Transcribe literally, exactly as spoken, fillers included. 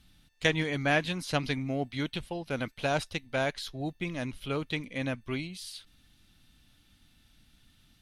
Can you imagine something more beautiful than a plastic bag swooping and floating in a breeze?